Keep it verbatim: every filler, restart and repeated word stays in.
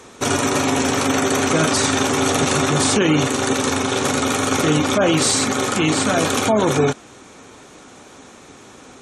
that, as you can see, the face is uh, horrible.